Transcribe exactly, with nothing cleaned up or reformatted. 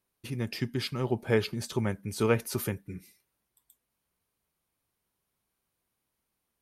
in den typischen europäischen Instrumenten zurechtzufinden.